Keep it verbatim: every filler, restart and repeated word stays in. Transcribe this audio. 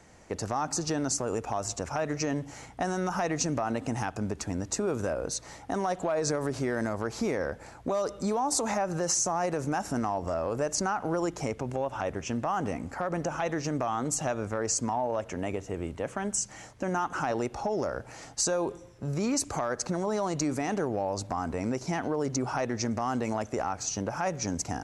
get to oxygen, a slightly positive hydrogen, and then the hydrogen bonding can happen between the two of those. And likewise over here and over here. Well, you also have this side of methanol, though, that's not really capable of hydrogen bonding. Carbon to hydrogen bonds have a very small electronegativity difference. They're not highly polar. So these parts can really only do van der Waals bonding. They can't really do hydrogen bonding like the oxygen to hydrogens can.